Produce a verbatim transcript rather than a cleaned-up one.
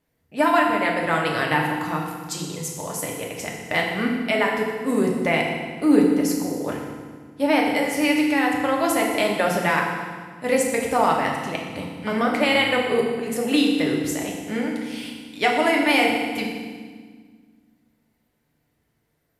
Jag har varit med en del med dronningar där folk har haft jeans på sig till exempel. Mm. Eller typ ute, uteskor. Jag vet, så jag tycker att på något sätt ändå sådär respektabelt klädd. Mm. Att man klär ändå upp, liksom lite upp sig. Mm. Jag håller ju med typ